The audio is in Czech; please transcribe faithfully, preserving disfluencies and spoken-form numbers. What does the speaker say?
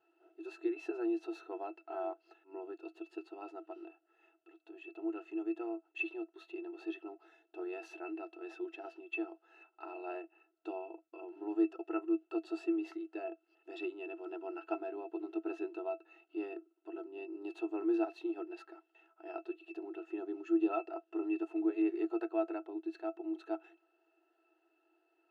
Je to skvělé se za něco schovat a mluvit od srdce, co vás napadne. Protože tomu delfínovi to všichni odpustí, nebo si řeknou, to je sranda, to je součást něčeho. Ale to mluvit opravdu to, co si myslíte veřejně nebo, nebo na kameru a potom to prezentovat, je podle mě něco velmi vzácného dneska. A já to díky tomu delfínovi můžu dělat a pro mě to funguje i jako taková terapeutická pomůcka.